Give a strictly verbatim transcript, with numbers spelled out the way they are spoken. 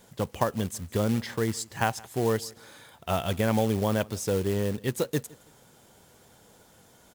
Department's Gun Trace Task Force. Uh, again, I'm only one episode in. It's a, it's